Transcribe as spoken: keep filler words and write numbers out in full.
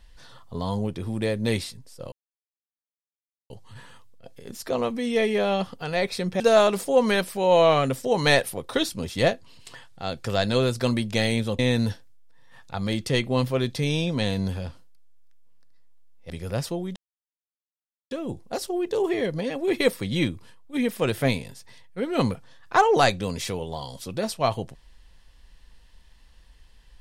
along with the Who Dat Nation. So it's gonna be a uh, an action packed uh, the format for the format for Christmas yet, because uh, I know there's gonna be games on. And I may take one for the team, and uh, because that's what we do. That's what we do here, man. We're here for you. We're here for the fans. And remember, I don't like doing the show alone, so that's why I hope.